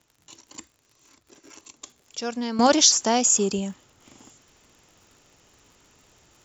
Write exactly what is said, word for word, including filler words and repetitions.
черное море шестая серия